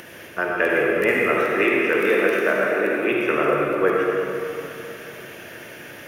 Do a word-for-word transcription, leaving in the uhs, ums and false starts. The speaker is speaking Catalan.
Anteriorment, els crims havien estat atribuïts a la delinqüència.